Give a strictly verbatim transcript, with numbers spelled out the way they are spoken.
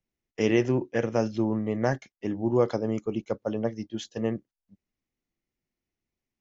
Eredu erdaldunenak helburu akademikorik apalenak dituztenen